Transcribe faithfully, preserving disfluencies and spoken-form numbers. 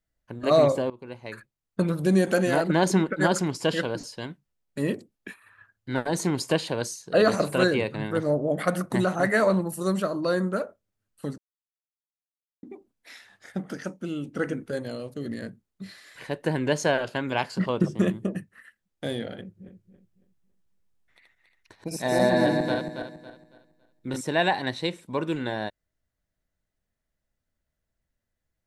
خلي بالك اه. مستوعب كل حاجه. انا في دنيا تانية، نا- انا في ناقص دنيا تانية ناقص بحب مستشفى الحاجات دي. بس، فاهم؟ ايه. ناقص مستشفى بس ايوه اللي تشتغل فيها حرفيا كمان. حرفيا، هو هو محدد كل حاجه وانا المفروض امشي على اللاين ده. فقلت- خدت خدت التراك التاني على طول يعني. خدت هندسه، فاهم؟ بالعكس خالص يعني. ايوه ايوه. بس آه ف يعني. بس لا لا، انا شايف برضو ان